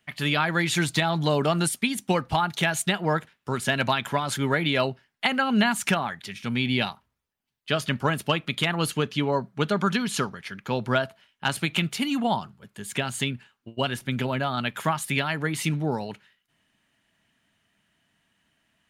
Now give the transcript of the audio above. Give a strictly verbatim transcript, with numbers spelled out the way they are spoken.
Back to the iRacers download on the Speed Sport Podcast Network, presented by Crossview Radio, and on NASCAR Digital Media. Justin Prince, Blake McCandless with you, or with our producer, Richard Colbreth, as we continue on with discussing what has been going on across the iRacing world.